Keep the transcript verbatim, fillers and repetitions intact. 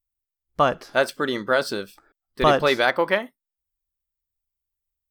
But that's pretty impressive. Did but, it play back okay?